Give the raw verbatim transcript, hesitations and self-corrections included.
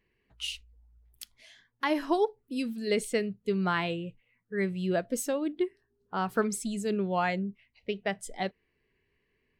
I hope you've listened to my review episode uh, from season one. I think that's ep-